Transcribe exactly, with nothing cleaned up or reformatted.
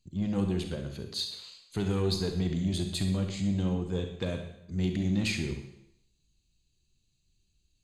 you know there's benefits. For those that maybe use it too much, you know that that may be an issue.